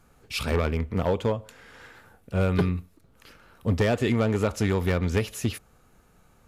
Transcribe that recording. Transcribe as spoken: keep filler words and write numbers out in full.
Schreiberling, ein Autor. Ähm, und der hatte irgendwann gesagt, so, jo, wir haben sechzig